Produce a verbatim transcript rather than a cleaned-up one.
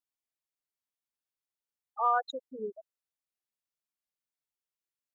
Aa çok iyi.